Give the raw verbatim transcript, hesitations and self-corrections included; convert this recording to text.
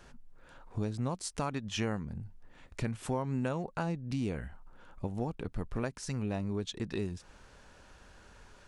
who has not studied German can form no idea of what a perplexing language it is.